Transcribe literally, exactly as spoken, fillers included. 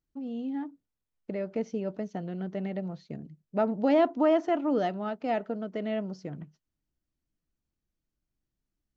Mi hija, creo que sigo pensando en no tener emociones. Va- voy a, voy a ser ruda y me voy a quedar con no tener emociones.